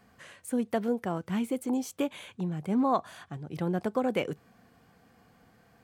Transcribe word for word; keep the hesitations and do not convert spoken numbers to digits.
そういった文化を大切にして、今でもあのいろんなところで